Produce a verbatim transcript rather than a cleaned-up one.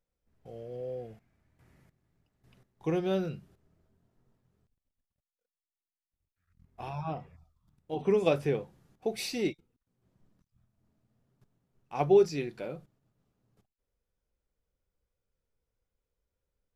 오. 그러면 아, 어 그런 것 같아요. 혹시 아버지일까요?